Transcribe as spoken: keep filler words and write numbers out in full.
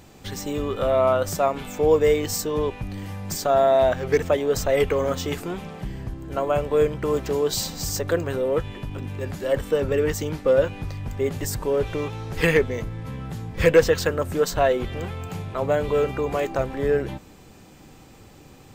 receive uh, some four ways to uh, verify your site ownership. Now I'm going to choose second method. That's uh, very very simple. Paste this code to header section of your site. Now I'm going to my thumbnail